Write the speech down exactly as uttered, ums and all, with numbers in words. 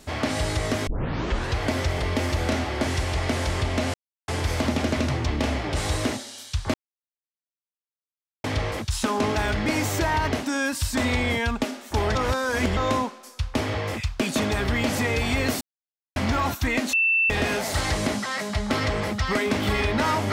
So let me set the scene for you. Each and every day is nothing.